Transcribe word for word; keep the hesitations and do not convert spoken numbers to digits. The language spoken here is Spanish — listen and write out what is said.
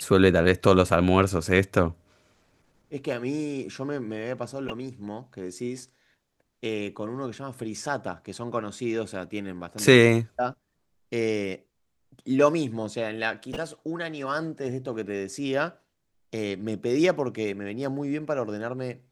suele tal vez todos los almuerzos esto. Es que a mí, yo me, me había pasado lo mismo que decís, eh, con uno que se llama Frisata, que son conocidos, o sea, tienen bastante Sí, visibilidad. Eh, lo mismo, o sea, en la, quizás un año antes de esto que te decía, eh, me pedía porque me venía muy bien para ordenarme